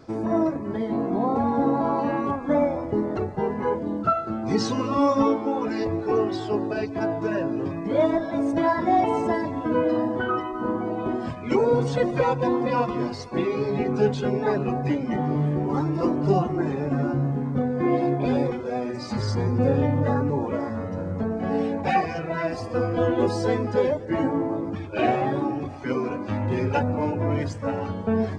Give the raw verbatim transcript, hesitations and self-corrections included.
E sul luogo il corso bel cappello per le scale salire, luce, fiata, pioggia, spirito gemello, dimmi quando tornerà. E lei si sente innamorata e il resto non lo sente più, è un fiore che la conquista.